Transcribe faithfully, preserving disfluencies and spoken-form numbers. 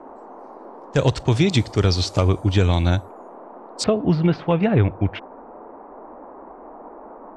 Te odpowiedzi, które zostały udzielone, co uzmysławiają uczniom?